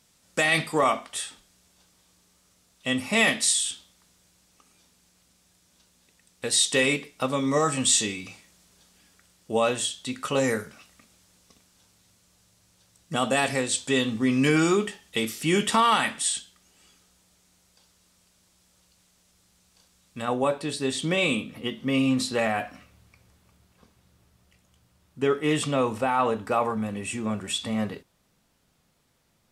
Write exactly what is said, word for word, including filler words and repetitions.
bankrupt, and hence a state of emergency was declared. Now that has been renewed a few times. Now what does this mean? It means that there is no valid government as you understand it.